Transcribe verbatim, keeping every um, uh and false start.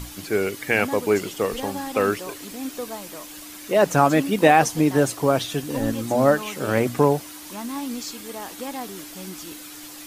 to camp. I believe it starts on Thursday. Yeah, Tommy, if you'd asked me this question in March or April,